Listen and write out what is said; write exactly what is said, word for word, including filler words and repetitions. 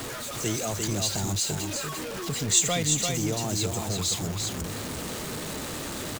The alchemist answered, looking straight into the eyes of the horseman.